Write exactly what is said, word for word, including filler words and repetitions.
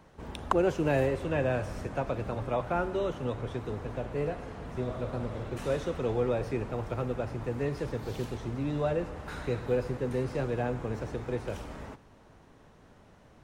Bueno, es una, de, es una de las etapas que estamos trabajando, es uno de los proyectos que está en cartera, seguimos trabajando con respecto a eso, pero vuelvo a decir, estamos trabajando con las intendencias en proyectos individuales que después las intendencias verán con esas empresas